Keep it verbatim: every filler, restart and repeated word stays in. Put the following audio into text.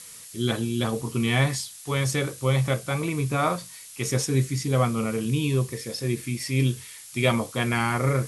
Las, las oportunidades pueden ser, pueden estar tan limitadas que se hace difícil abandonar el nido, que se hace difícil, digamos, ganar